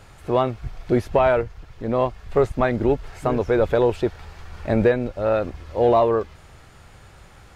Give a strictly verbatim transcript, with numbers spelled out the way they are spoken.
one to inspire, you know, first my group, Son yes. of Veda Fellowship, and then uh, all our